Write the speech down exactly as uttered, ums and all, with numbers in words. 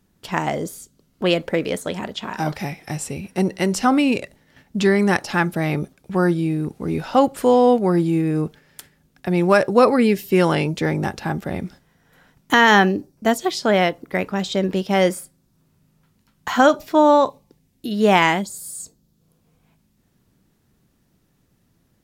because we had previously had a child. Okay, I see. And and tell me, during that time frame, were you were you hopeful? Were you, I mean, what what were you feeling during that time frame? Um, that's actually a great question, because hopeful, yes.